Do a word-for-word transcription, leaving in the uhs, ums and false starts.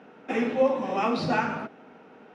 Ipo mawausa